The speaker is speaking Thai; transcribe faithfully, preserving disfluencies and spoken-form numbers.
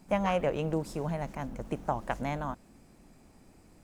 ยังไงเดี๋ยวเองดูคิวให้ละกันเดี๋ยวติดต่อกลับแน่นอน